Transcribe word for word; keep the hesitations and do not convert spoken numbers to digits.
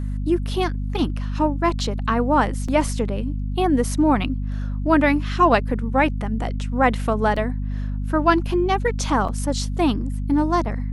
You can't think how wretched I was yesterday and this morning, wondering how I could write them that dreadful letter, for one can never tell such things in a letter.